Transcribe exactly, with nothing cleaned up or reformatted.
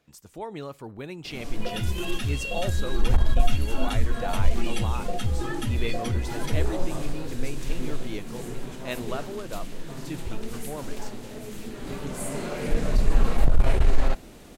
The formula for winning championships is also what keeps your ride or die alive. eBay Motors has everything you need to maintain your vehicle and level it up to peak performance.